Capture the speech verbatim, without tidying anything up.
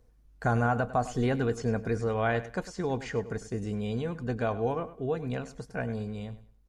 Канада последовательно призывает ко всеобщему присоединению к Договору о нераспространении.